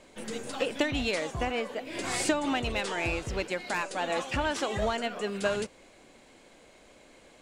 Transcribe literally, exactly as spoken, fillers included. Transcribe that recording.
thirty years, that is so many memories with your frat brothers. Tell us one of the most